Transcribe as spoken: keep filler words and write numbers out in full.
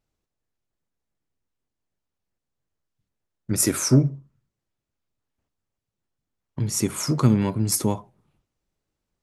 Mais c'est fou. Mais c'est fou quand même hein, comme histoire.